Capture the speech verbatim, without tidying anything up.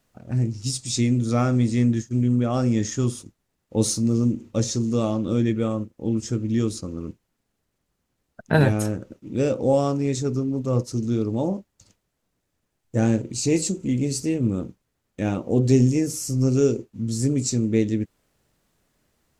Hiçbir şeyin düzelmeyeceğini düşündüğün bir an yaşıyorsun. O sınırın aşıldığı an, öyle bir an oluşabiliyor sanırım. Evet. Yani ve o anı yaşadığımı da hatırlıyorum ama yani şey çok ilginç değil mi? Yani o deliliğin sınırı bizim için belli bir